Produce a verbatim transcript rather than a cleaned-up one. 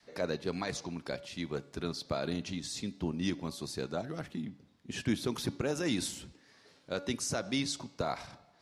cada dia mais comunicativa, transparente, em sintonia com a sociedade. Eu acho que a instituição que se preza é isso. Ela tem que saber escutar.